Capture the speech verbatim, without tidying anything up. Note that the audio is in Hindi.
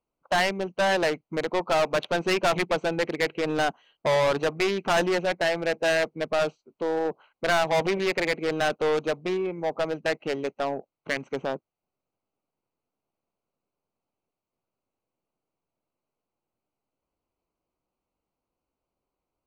टाइम मिलता है, लाइक मेरे को बचपन से ही काफी पसंद है क्रिकेट खेलना। और जब भी खाली ऐसा टाइम रहता है अपने पास, तो मेरा हॉबी भी है क्रिकेट खेलना, तो जब भी मौका मिलता है खेल लेता हूँ फ्रेंड्स के साथ।